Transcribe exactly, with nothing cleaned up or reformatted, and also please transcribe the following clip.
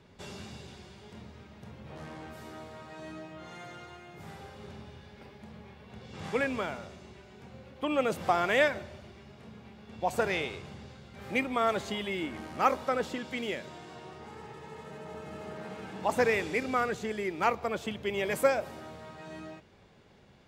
මුලින්ම තුන්වන ස්ථානය වසරේ නිර්මාණශීලී නර්තන ශිල්පිනිය වසරේ නිර්මාණශීලී නර්තන ශිල්පිනිය ලෙස